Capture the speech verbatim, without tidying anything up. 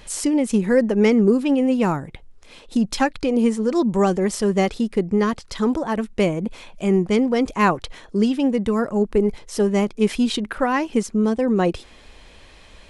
As soon as he heard the men moving in the yard, he tucked in his little brother so that he could not tumble out of bed, and then went out, leaving the door open so that if he should cry, his mother might